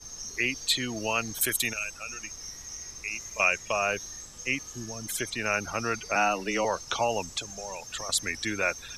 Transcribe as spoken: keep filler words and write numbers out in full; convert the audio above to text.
eight two one, five nine zero zero, eight five five, eight two one, five nine zero zero. Uh, Lior, call him tomorrow. Trust me, do that.